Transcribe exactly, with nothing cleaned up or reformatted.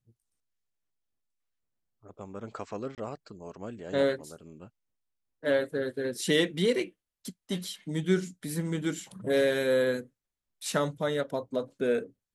Adamların kafaları rahattı, normal ya Evet. yapmalarında. Evet, evet, evet. Şeye bir yere gittik. Müdür, bizim müdür eee, şampanya patlattı.